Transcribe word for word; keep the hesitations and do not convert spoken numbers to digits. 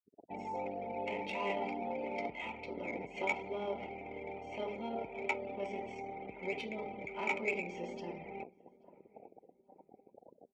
As a child, I have to learn self-love. Self-love was its original operating system.